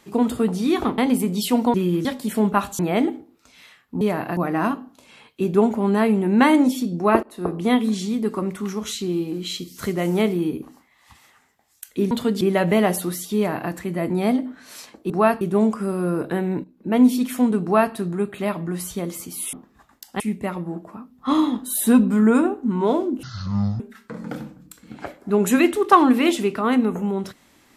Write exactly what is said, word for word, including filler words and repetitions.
Contredire, hein, les éditions Contredire qui font partie d'elles. Voilà. Et donc, on a une magnifique boîte bien rigide, comme toujours chez, chez Très Daniel et, et les labels associés à, à Très Daniel. Et, boîte, et donc, euh, un magnifique fond de boîte bleu clair, bleu ciel, c'est super, super beau, quoi. Oh, ce bleu, mon Dieu. Donc, je vais tout enlever, je vais quand même vous montrer.